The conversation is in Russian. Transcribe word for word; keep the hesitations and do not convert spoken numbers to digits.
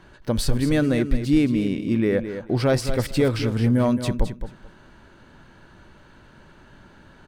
там современной эпидемии или ужастиков тех же времен, типа